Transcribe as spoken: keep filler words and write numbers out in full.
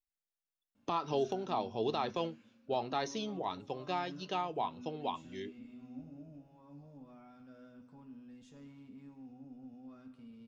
八號風球好大風，黃大仙環鳳街依家橫風橫雨。